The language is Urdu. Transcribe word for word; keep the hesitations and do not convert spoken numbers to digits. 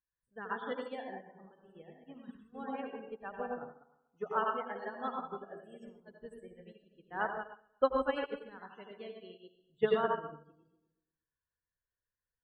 عشریہ المحمدیہ یہ مجموعہ ہے ان کتابوں کا جو آپ نے علامہ عبدالعزیز محدث دہلوی کی کتاب تحفہ اثنا عشریہ کے جواب میں